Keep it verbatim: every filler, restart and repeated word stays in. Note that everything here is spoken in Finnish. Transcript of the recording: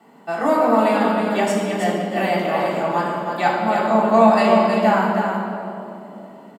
ruokavalion ja sitten treeniohjelman. Ja ok, ei mitään